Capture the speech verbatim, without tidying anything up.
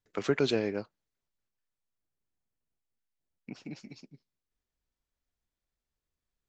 Profit हो जाएगा।